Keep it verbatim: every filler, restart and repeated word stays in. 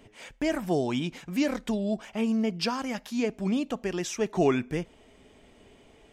Per voi virtù è inneggiare a chi è punito per le sue colpe